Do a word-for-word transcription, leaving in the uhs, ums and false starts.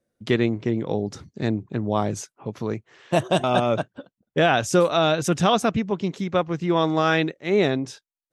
getting getting old and and wise, hopefully. Uh, yeah. So uh, so tell us how people can keep up with you online and